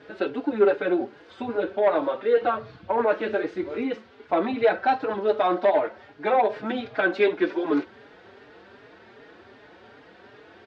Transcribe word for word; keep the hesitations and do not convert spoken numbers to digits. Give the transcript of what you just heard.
Să ducu ju referu sulmet para më treta, ana tjetër e sigurisë, familja katërmbëdhjetë antar, gra o fëmijë kanë qenë këtë gomën.